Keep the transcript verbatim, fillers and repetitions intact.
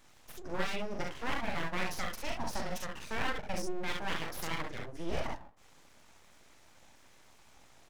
bring the camera right to the table so that your card is never outside of your view.